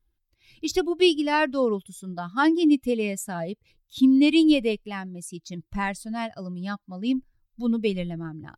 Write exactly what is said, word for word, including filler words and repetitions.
İşte bu bilgiler doğrultusunda hangi niteliğe sahip, kimlerin yedeklenmesi için personel alımı yapmalıyım, bunu belirlemem lazım.